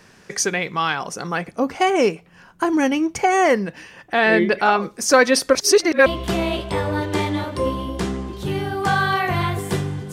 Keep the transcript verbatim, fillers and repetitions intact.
six and eight miles. I'm like, okay, I'm running ten. And um, so I just positioned it.